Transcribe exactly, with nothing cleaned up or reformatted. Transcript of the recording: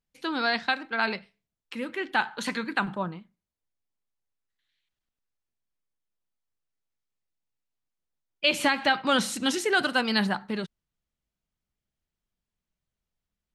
esto me va a dejar deplorable. Creo que el, ta- o sea, creo que el tampón, ¿eh? Exacta. Bueno, no sé si el otro también has dado, pero